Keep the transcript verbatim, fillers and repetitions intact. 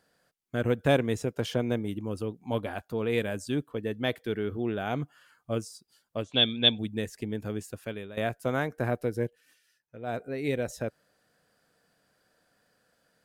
Mert hogy természetesen nem így mozog magától, érezzük, hogy egy megtörő hullám az, az nem, nem úgy néz ki, mintha visszafelé lejátszanánk, tehát azért érezhet